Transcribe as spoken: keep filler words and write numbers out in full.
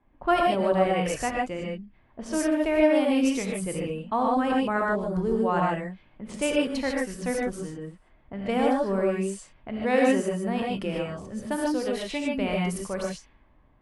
Quite know what I had expected. A sort of fairyland eastern city, all white marble and blue water, and stately Turks with surplices, and veiled houris, and roses and nightingales, and some sort of string band discourse